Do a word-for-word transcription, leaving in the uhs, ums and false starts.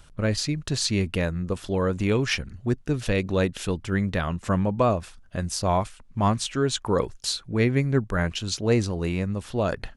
but I seemed to see again the floor of the ocean, with the vague light filtering down from above, and soft, monstrous growths waving their branches lazily in the flood.